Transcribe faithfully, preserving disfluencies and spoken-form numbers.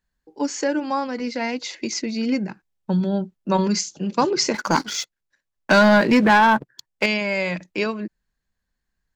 O ser humano ele já é difícil de lidar. Vamos, vamos, vamos ser claros. Uh, lidar, é, eu